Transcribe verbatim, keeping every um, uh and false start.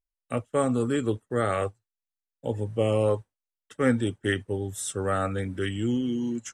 I found a little crowd of about twenty people surrounding the huge